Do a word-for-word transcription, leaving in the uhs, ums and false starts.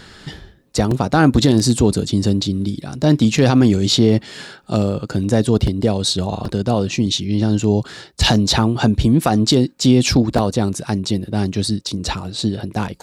讲法，当然不见得是作者亲身经历啦，但的确他们有一些呃，可能在做田调的时候啊，得到的讯息，因为像是说很常很频繁接接触到这样子案件的，当然就是警察是很大一块。